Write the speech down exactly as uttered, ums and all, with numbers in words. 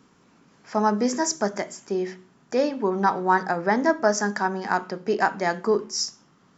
from a business perspective they will not want a random person coming up to pick up their goods